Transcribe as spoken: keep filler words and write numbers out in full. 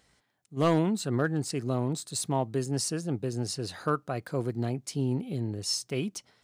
Loans, emergency loans to small businesses and businesses hurt by COVID nineteen in the state.